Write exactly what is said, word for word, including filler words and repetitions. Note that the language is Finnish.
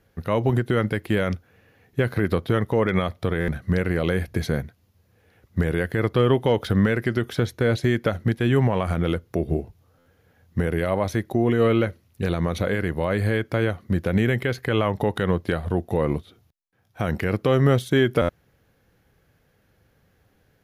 kaupunkityöntekijään ja kritotyön koordinaattoriin Merja Lehtiseen. Merja kertoi rukouksen merkityksestä ja siitä, miten Jumala hänelle puhuu. Merja avasi kuulijoille elämänsä eri vaiheita ja mitä niiden keskellä on kokenut ja rukoillut. Hän kertoi myös siitä,